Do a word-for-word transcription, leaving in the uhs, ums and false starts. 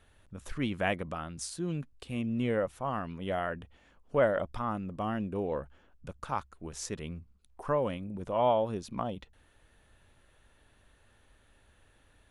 The three vagabonds soon came near a farmyard, where upon the barn door the cock was sitting, crowing with all his might.